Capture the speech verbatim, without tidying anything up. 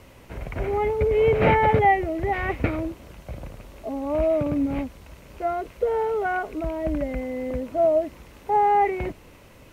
I wanna leave my Legos at home. Oh no, don't throw out my Legos.